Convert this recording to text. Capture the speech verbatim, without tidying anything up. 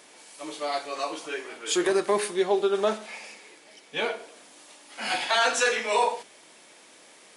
How much I thought that was thirty minutes. Should we get the both of you holding them up? Yeah. I can't anymore.